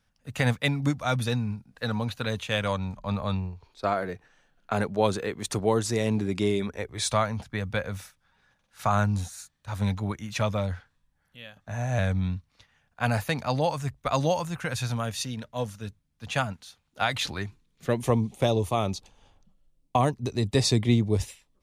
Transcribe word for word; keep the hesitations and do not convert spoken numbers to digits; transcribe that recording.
It kind of, in, we, I was in, in amongst the red chair on, on, on Saturday, and it was it was towards the end of the game. It was starting to be a bit of fans having a go at each other. Yeah. Um, and I think a lot of the a lot of the criticism I've seen of the, the chants actually from from fellow fans aren't that they disagree with